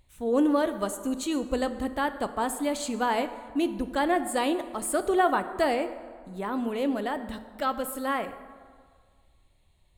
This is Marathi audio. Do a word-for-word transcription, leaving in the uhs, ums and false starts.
फोनवर वस्तूची उपलब्धता तपासल्याशिवाय मी दुकानात जाईन असं तुला वाटतंय, यामुळे मला धक्का बसलाय.